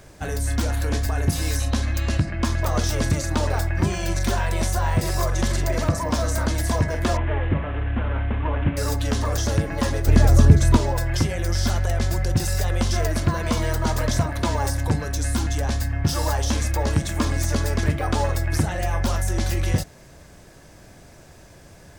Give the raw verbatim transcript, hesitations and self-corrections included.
Палец вверх или палец вниз. Мелочей здесь много, нить, граница или вроде теперь возможно сомнить свой пепел. Руки прочно ремнями привязаны к стулу. Челюсть сжатая, будто тисками, через мгновение напрочь сомкнулась. В комнате судья, желающий исполнить вынесенный приговор. В зале овации крики.